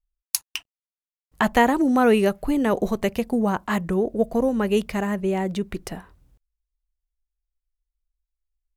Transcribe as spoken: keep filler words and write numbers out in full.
Ataaramu maroiga kwĩna ũhotekeku wa andũ gũkorwo magĩikara thĩ ya Jupiter.